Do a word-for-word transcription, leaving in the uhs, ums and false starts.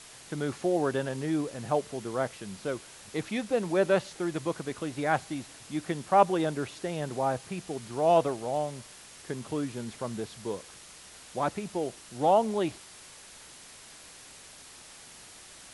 to move forward in a new and helpful direction. So if you've been with us through the book of Ecclesiastes, you can probably understand why people draw the wrong conclusions from this book. Why people wrongly